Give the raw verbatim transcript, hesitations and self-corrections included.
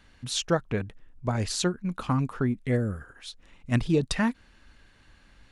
obstructed by certain concrete errors, and he attacked